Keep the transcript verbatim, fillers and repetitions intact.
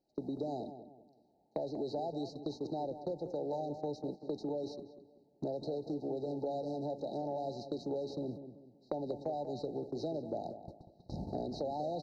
to be done, because it was obvious that this was not a typical law enforcement situation. Military people were then brought in, helped to analyze the situation and some of the problems that were presented by it. And so I asked